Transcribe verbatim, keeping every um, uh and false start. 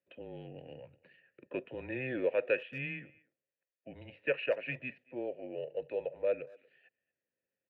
on, quand on est euh, rattaché au ministère chargé des sports euh, en, en temps normal.